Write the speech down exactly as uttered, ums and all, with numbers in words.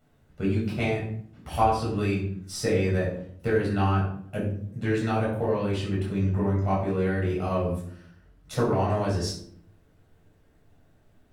but you can't possibly say that there is not a there's not a correlation between growing popularity of Toronto as a